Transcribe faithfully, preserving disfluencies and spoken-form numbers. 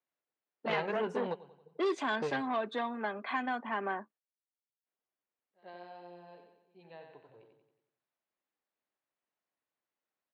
两个字。日常生活中能看到它吗？呃，应该不可以。